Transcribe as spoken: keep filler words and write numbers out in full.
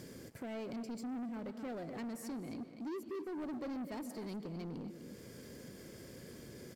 Prey and teaching him how to kill it, I'm assuming. These people would have been invested in Ganymede.